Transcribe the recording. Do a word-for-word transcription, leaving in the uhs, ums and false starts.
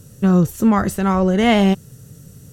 you know, smarts and all of that.